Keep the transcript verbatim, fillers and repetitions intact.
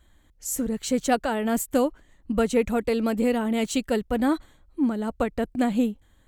सुरक्षेच्या कारणास्तव बजेट हॉटेलमध्ये राहण्याची कल्पना मला पटत नाही.